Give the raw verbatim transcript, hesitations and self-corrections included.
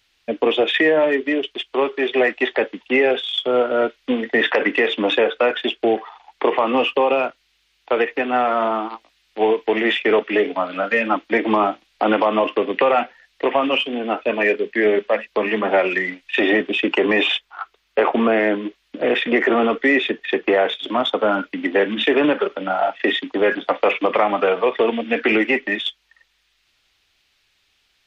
με προστασία ιδίως της πρώτης λαϊκής κατοικίας, της κατοικίας της μεσαίας τάξης, που προφανώς τώρα θα δεχτεί ένα πολύ ισχυρό πλήγμα, δηλαδή ένα πλήγμα ανεπανόρθωτο. Τώρα προφανώς είναι ένα θέμα για το οποίο υπάρχει πολύ μεγάλη συζήτηση και εμείς έχουμε συγκεκριμενοποιήσει τις αιτιάσεις μας απέναντι στην κυβέρνηση. Δεν έπρεπε να αφήσει η κυβέρνηση να φτάσουν τα πράγματα εδώ. Θεωρούμε την επιλογή της